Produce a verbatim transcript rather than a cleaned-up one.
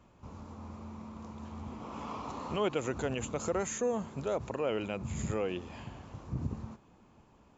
Ну это же, конечно, хорошо. Да, правильно, Джой.